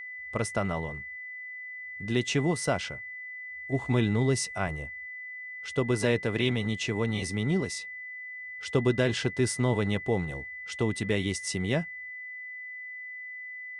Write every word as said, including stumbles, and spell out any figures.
— простонал он. «Для чего, Саша?» — ухмыльнулась Аня. «Чтобы за это время ничего не изменилось? Чтобы дальше ты снова не помнил, что у тебя есть семья?»